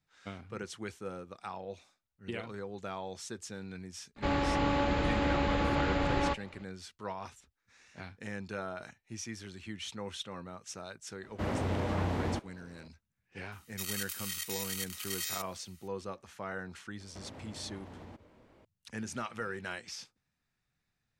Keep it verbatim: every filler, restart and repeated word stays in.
uh-huh. but it's with uh, the owl. Yeah. The, the old owl sits in and he's, he's hanging out by the fireplace drinking his broth. Uh, and uh, he sees there's a huge snowstorm outside, so he opens the door and invites Winter in. Yeah. And Winter comes blowing in through his house and blows out the fire and freezes his pea soup. And it's not very nice.